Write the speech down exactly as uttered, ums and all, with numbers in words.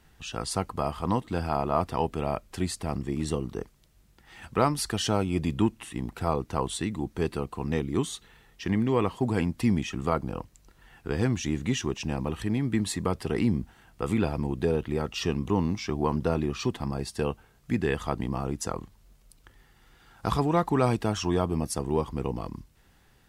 שעסק בהכנות להעלאת האופרה טריסטן ואיזולדה. ברמס קשה ידידות עם קרל טאוסיג ופטר קורנליוס, שנמנו על החוג האינטימי של וגנר, והם שהפגישו את שני המלחינים במסיבת רעים בווילה המהודרת ליד שנברון, שהוא עמדה לרשות המייסטר בידי אחד ממעריציו. החבורה כולה הייתה שרויה במצב רוח מרומם.